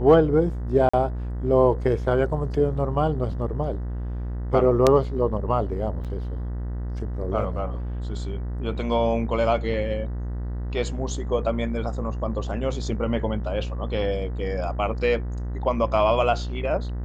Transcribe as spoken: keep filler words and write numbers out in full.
vuelves, ya lo que se había convertido en normal no es normal. Pero claro. luego es lo normal, digamos, eso, sin problema. Claro, claro, sí, sí. Yo tengo un colega que, que es músico también desde hace unos cuantos años y siempre me comenta eso, ¿no? Que, que aparte, cuando acababa las giras,